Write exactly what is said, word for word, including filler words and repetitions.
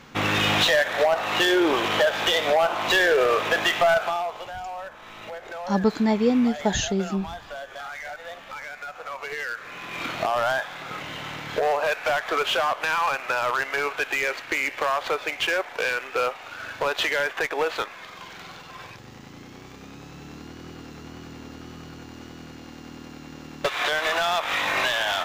Check one two, testing one two, fifty-five miles an hour. Обыкновенный фашизм. All right. We'll head back to the shop now and uh, remove the D S P processing chip and uh, let you guys take a listen. Turning off now.